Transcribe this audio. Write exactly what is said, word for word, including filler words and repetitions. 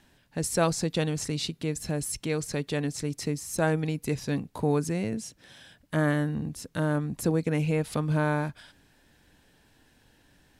herself so generously. She gives her skill so generously to so many different causes. And um, so we're going to hear from her.